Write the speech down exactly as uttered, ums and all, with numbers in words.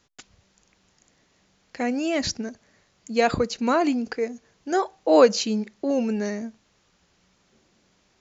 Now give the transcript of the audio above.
конечно я хоть маленькая но очень умная